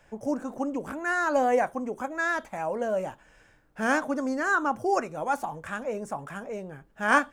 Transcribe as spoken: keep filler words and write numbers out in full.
คุณคือคุณอยู่ข้างหน้าเลยอ่ะคุณอยู่ข้างหน้าแถวเลยอ่ะฮะคุณจะมีหน้ามาพูดอีกเหรอว่าสองครั้งเองสองครั้งเองอ่ะฮะ